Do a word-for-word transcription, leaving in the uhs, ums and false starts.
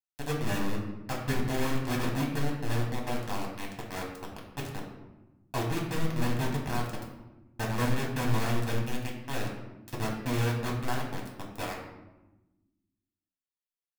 The men have been born with a weakened mental vitality compared to the system, a weakened mental capacity that renders their minds an easy prey to their fears of manifest themselves.